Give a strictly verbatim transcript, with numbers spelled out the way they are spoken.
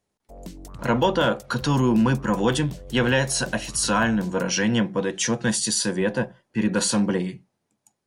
Работа, которую мы проводим, является официальным выражением подотчетности Совета перед Ассамблеей.